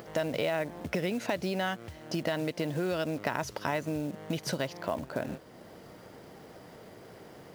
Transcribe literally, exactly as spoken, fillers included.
dann eher Geringverdiener, die dann mit den höheren Gaspreisen nicht zurechtkommen können.